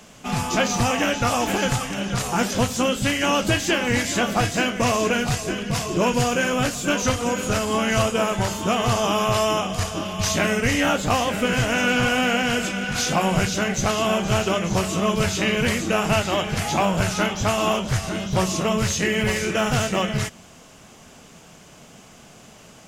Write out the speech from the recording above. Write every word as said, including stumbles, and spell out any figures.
چشمای نافذ از خصوصیاتش شفت بارد دوباره وصفشو گفتم و یادم افتاد شعری از حافظ شاه شمشاد قدان خسرو شیرین دهنان شاه شمشاد خسرو شیرین دهنان